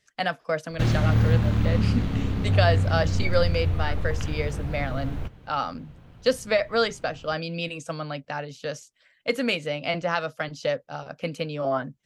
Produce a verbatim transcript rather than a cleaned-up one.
And of course, I'm gonna shout out to Rhythm because uh, she really made my first two years of Maryland um, just ve really special. I mean, meeting someone like that is just, it's amazing. And to have a friendship uh, continue on